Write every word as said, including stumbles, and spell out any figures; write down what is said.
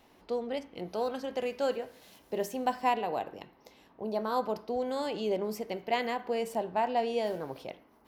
costumbres en todo nuestro territorio, pero sin bajar la guardia. Un llamado oportuno y denuncia temprana puede salvar la vida de una mujer.